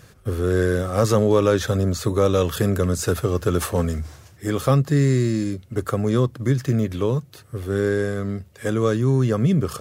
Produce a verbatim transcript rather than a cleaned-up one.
ואז אמרו עליי שאני מסוגל להלחין גם את ספר הטלפונים. הלחנתי בכמויות בלתי נדלות, ואלו היו ימים בכלל.